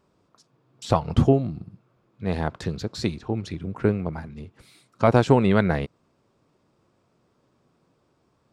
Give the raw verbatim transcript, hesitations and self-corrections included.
สองทุ่มนะครับถึงสักสี่ทุ่มสี่ทุ่มครึ่งประมาณนี้ก็ถ้าช่วงนี้วันไหน